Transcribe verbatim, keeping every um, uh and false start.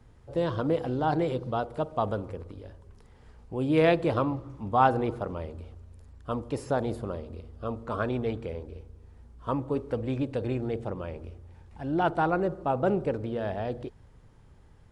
हमें अल्लाह ने एक बात का पाबंद कर दिया, वो ये है कि हम बाज नहीं फरमाएंगे, हम किस्सा नहीं सुनाएंगे, हम कहानी नहीं कहेंगे, हम कोई तबलीगी तकरीर नहीं फरमाएंगे। अल्लाह ताला ने पाबंद कर दिया है कि